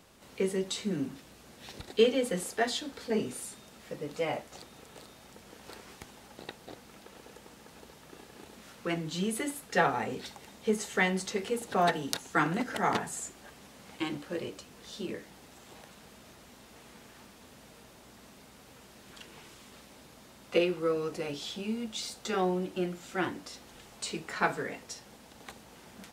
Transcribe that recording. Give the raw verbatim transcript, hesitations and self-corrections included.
is a tomb. It is a special place for the dead. When Jesus died, his friends took his body from the cross and put it here. They rolled a huge stone in front to cover it.